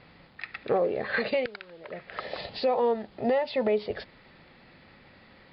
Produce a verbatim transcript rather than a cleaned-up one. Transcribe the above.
Oh yeah, I can't even read it there. So, um, that's your basics.